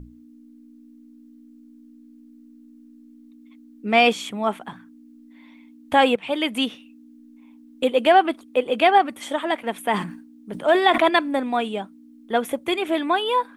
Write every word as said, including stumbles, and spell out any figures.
ماشي، موافقة. طيب حل دي. الإجابة بت... الإجابة بتشرح لك نفسها، بتقول لك أنا ابن المية، لو سبتني في المية